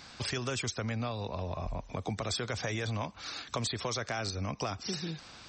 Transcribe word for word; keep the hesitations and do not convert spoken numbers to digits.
fil de justament el, el, la comparació que feies, no? Com si fos a casa, no? Clar, uh-huh.